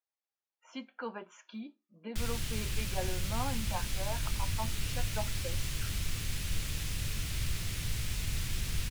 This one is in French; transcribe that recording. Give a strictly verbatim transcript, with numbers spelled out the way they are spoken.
Sitkovetsky développait également une carrière en tant que chef d'orchestre.